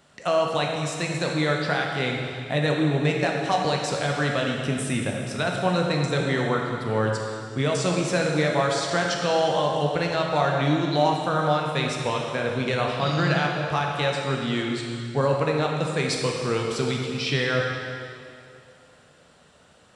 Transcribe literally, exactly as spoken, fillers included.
of like these things that we are tracking, and that we will make that public so everybody can see them. So that's one of the things that we are working towards. We also, we said we have our stretch goal of opening up our new law firm on Facebook, that if we get one hundred Apple Podcast reviews, we're opening up the Facebook group so we can share